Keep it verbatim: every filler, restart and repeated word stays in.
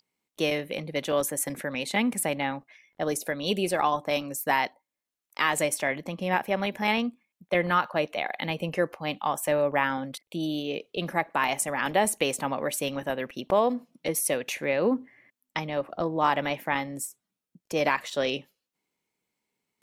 give individuals this information, because I know, at least for me, these are all things that as I started thinking about family planning, they're not quite there. And I think your point also around the incorrect bias around us based on what we're seeing with other people is so true. I know a lot of my friends did actually